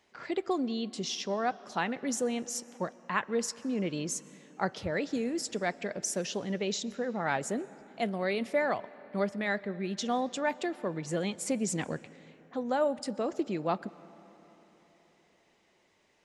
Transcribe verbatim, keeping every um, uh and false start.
Critical need to shore up climate resilience for at-risk communities are Carrie Hughes, Director of Social Innovation for Verizon, and Lorian Farrell, North America Regional Director for Resilient Cities Network. Hello to both of you. Welcome.